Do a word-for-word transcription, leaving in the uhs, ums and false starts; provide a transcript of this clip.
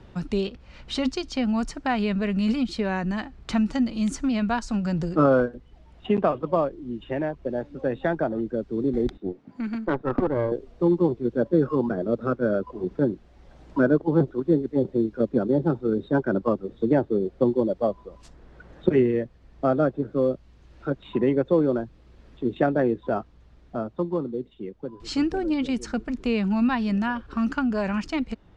어때 실제 제고 처바 연벌 일림 시와나 참튼 인심 연바 송근도呃青岛日报以前呢本来是在香港的一个独立媒体，但是后来中共就在背后买了他的股份，买了股份逐渐就变成一个表面上是香港的报纸，实际上是中共的报纸，所以啊那就是说它起的一个作用呢就相当于是啊呃中共的媒体或者是新多年这测不的我们也拿香港个让先